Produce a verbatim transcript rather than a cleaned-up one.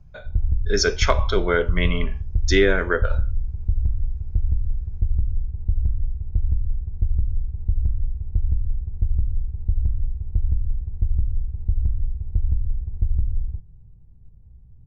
is a Choctaw word meaning "deer river".